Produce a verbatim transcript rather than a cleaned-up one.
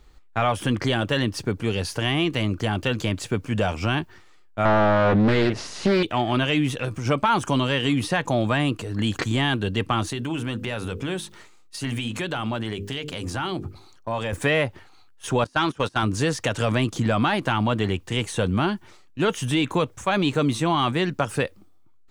Alors, c'est une clientèle un petit peu plus restreinte, une clientèle qui a un petit peu plus d'argent. Euh, mais si on, on aurait eu, je pense qu'on aurait réussi à convaincre les clients de dépenser douze mille dollars de plus si le véhicule dans le mode électrique, exemple, aurait fait soixante, soixante-dix, quatre-vingts kilomètres en mode électrique seulement. Là, tu dis, écoute, pour faire mes commissions en ville, parfait.